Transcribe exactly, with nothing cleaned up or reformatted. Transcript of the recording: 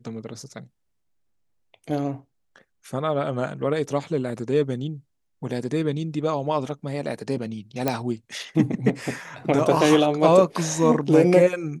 مدرسة تانية. اه. فانا انا الورق اتراح للاعدادية بنين، والاعدادية بنين دي بقى وما ادراك ما هي الاعدادية بنين، يا لهوي. ده أح- متخيل عامة. اقذر لأنك مكان